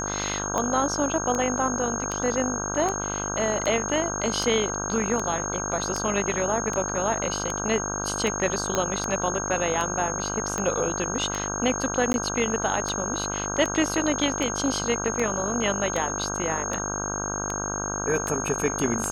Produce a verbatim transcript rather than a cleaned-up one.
Ondan sonra balayından döndüklerinde, eee, evde eşeği duyuyorlar ilk başta. Sonra giriyorlar, bir bakıyorlar eşek ne çiçekleri sulamış, ne balıklara yem vermiş, hepsini öldürmüş. Mektupların hiçbirini de açmamış. Depresyona girdiği için Shrek'le Fiona'nın yanına gelmişti yani. Evet, tam köpek gibiydi.